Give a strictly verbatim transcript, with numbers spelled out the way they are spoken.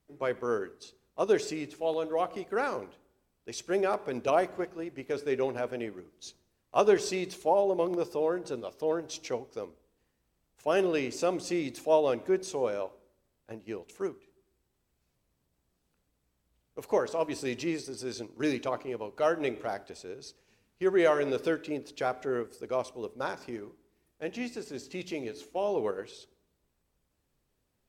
by birds. Other seeds fall on rocky ground. They spring up and die quickly because they don't have any roots. Other seeds fall among the thorns, and the thorns choke them. Finally, some seeds fall on good soil and yield fruit. Of course, obviously, Jesus isn't really talking about gardening practices. Here we are in the thirteenth chapter of the Gospel of Matthew, and Jesus is teaching his followers